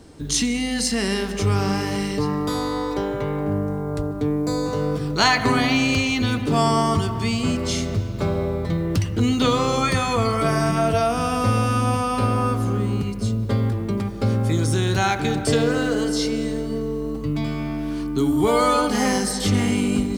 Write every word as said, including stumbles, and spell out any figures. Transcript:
The tears have dried like rain upon a beach, and though you're out of reach, feels that I could touch you. The world has changed.